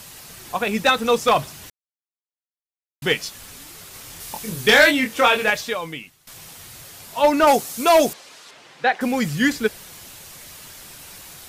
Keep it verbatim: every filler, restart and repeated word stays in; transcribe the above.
Okay, he's down to no subs. Bitch. Dare you try to do that shit on me. Oh no, no! That Kamui's useless.